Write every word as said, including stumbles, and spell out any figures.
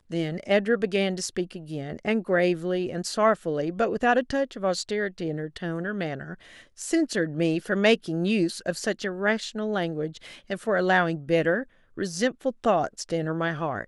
Then Edra began to speak again, and gravely and sorrowfully, but without a touch of austerity in her tone or manner, censured me for making use of such irrational language and for allowing bitter, resentful thoughts to enter my heart.